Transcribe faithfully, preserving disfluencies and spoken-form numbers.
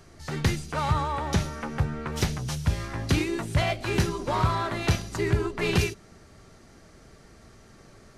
You said you wanted to be